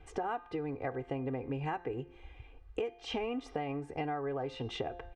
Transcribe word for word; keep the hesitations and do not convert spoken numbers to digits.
stopped doing everything to make me happy, it changed things in our relationship.